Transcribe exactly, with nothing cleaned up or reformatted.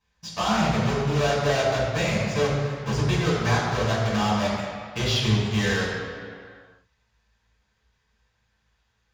It's fine. We'll, we'll have a, a thing. So there's a bigger macroeconomic issue here